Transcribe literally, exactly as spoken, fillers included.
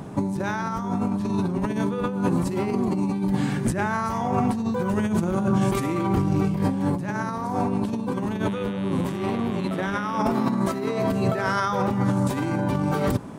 Down to the river, take me. Down to the river, take me. Down to the river, take me down, take me down, take me.